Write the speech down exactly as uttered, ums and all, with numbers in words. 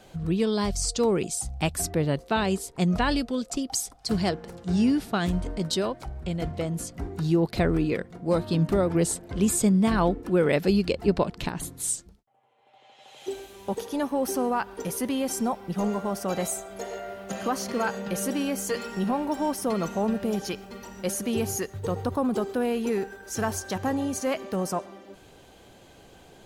real-life stories, expert advice, and valuable tips to help you find a job and advance your career. Work in Progress. Listen now wherever you get your podcasts. お聞きの放送は エスビーエス の日本語放送です。詳しくは エスビーエス 日本語放送のホームページ エスビーエスドットコムドットエーユー スラスジャパニーズへどうぞ。